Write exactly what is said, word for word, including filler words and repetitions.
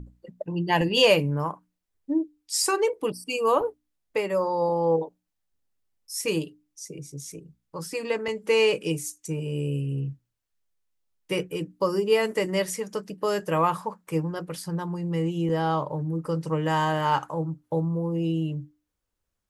terminar bien, ¿no? Mm, Son impulsivos, pero sí, sí, sí, sí. Posiblemente este, te- eh, podrían tener cierto tipo de trabajos que una persona muy medida o muy controlada o, o muy